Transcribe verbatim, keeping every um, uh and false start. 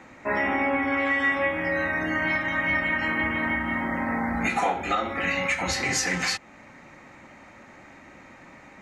E qual o plano para a gente conseguir sair disso?